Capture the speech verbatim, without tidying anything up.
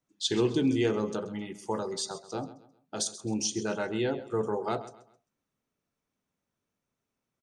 Si l'últim dia del termini fóra dissabte, es consideraria prorrogat.